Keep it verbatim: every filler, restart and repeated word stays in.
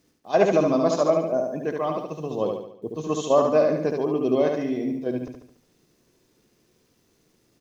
عارف لما مثلا انت يكون عندك طفل صغير، والطفل الصغير ده انت تقول له دلوقتي انت